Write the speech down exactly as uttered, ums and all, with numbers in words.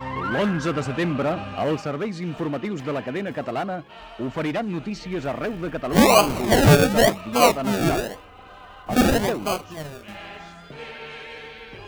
L'onze de setembre, els serveis informatius de la cadena catalana oferiran notícies arreu de Catalunya al voltant del Diada Nacional. Apunteu-vos!